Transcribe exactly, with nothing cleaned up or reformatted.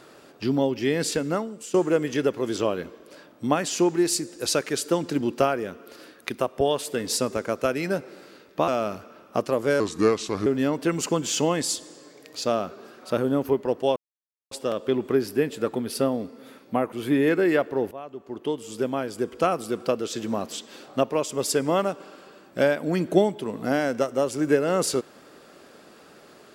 de uma audiência não sobre a medida provisória, mas sobre esse, essa questão tributária que está posta em Santa Catarina, para, através dessa reunião, termos condições. Essa, essa reunião foi proposta pelo presidente da comissão, Marcos Vieira, e aprovado por todos os demais deputados, deputado Arcide Matos. Na próxima semana, é, um encontro, né, das lideranças